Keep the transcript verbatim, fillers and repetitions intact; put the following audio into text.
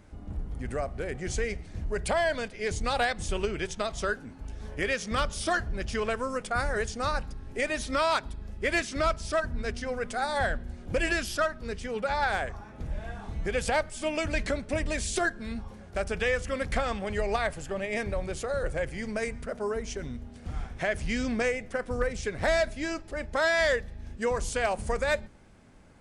You drop dead. You see, retirement is not absolute. It's not certain. It is not certain that you'll ever retire. It's not. It is not. It is not certain that you'll retire, but it is certain that you'll die. It is absolutely, completely certain that the day is going to come when your life is going to end on this earth. Have you made preparation? Have you made preparation? Have you prepared yourself for that